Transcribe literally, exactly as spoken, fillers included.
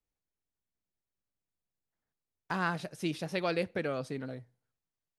Ah, ya- sí, ya sé cuál es, pero sí, no la vi.